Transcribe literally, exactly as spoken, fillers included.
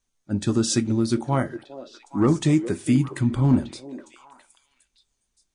until the signal is acquired. Rotate the feed component.